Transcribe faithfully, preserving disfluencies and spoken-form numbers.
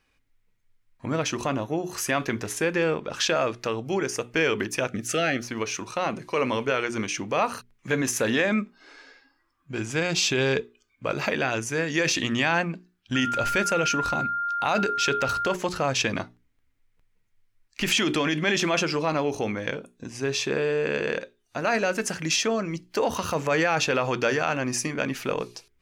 אומר השולחן ערוך, סיימתם את הסדר, ועכשיו תרבו לספר ביציאת מצרים סביב השולחן, וכל המרבה הרי זה משובח, ומסיים בזה שבלילה הזה יש עניין להתאפץ על השולחן, עד שתחטוף אותך השינה. כפשוטו, נדמה לי שמה שהשולחן ערוך אומר, זה שהלילה הזה צריך לישון מתוך החוויה של ההודיה על הניסים והנפלאות.